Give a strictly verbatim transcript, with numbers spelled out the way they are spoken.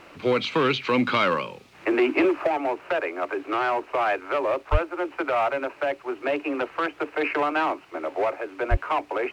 Reports first from Cairo. In the informal setting of his Nile-side villa, President Sadat, in effect, was making the first official announcement of what has been accomplished